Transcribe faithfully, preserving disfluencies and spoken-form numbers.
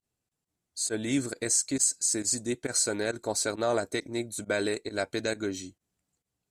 Ce livre esquisse ses idées personnelles concernant la technique du ballet et la pédagogie.